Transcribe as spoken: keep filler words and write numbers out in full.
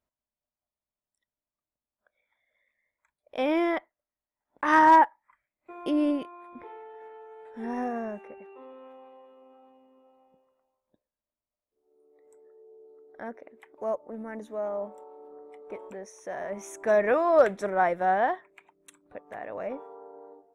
And uh, e uh, okay. Okay. Well, we might as well get this uh, screwdriver. Put that away.